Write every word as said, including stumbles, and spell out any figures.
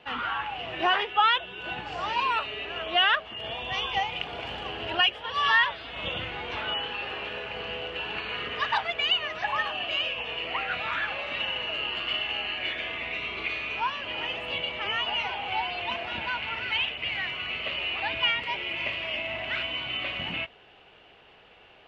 You having fun? Oh. Yeah? I'm good. You like Splish Splash? Look over there! Look over there! Oh, the wave's getting higher. Look up, we're right here. Look at it.